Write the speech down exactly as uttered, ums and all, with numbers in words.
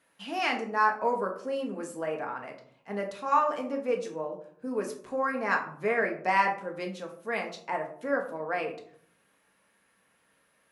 Hand not over clean was laid on it, and a tall individual, who was pouring out very bad provincial French at a fearful rate,